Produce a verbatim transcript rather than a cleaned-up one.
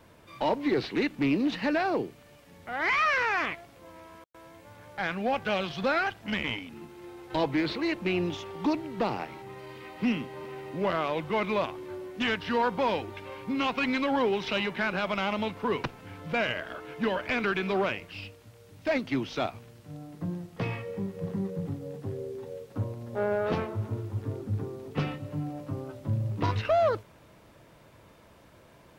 Obviously, it means hello. Ah! And what does that mean? Obviously, it means goodbye. Hmm. Well, good luck. It's your boat. Nothing in the rules say you can't have an animal crew. There, you're entered in the race. Thank you, sir.